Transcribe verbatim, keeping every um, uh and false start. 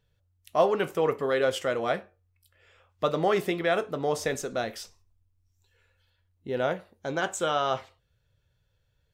I wouldn't have thought of burritos straight away. But the more you think about it, the more sense it makes. You know? And that's, uh,